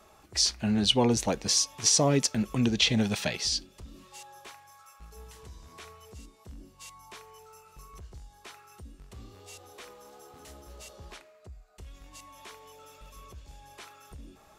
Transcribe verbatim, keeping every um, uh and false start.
and as well as like the, the sides and under the chin of the face.